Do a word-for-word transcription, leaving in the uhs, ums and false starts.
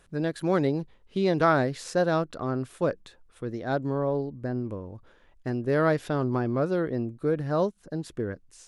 The next morning he and I set out on foot for the Admiral Benbow, and there I found my mother in good health and spirits.